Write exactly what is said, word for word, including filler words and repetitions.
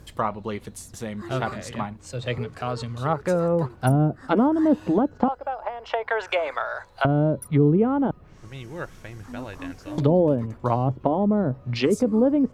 probably, if it's the same as okay, happens to yeah. mine. So taking up Kazu Morocco. Uh, Anonymous, let's talk about Handshakers Gamer. Uh, Juliana. I mean, you were a famous ballet dancer. Dolan. Ross Palmer. Jacob Livingston.